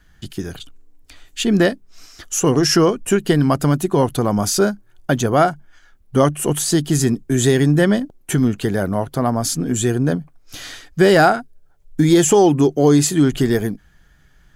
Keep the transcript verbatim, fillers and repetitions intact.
ikidir. Şimdi soru şu, Türkiye'nin matematik ortalaması acaba dört yüz otuz sekizin üzerinde mi? Tüm ülkelerin ortalamasının üzerinde mi? Veya üyesi olduğu O E C D ülkelerin